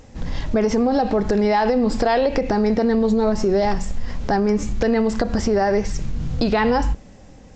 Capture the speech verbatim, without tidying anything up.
Merecemos la oportunidad de mostrarle que también tenemos nuevas ideas, también tenemos capacidades y ganas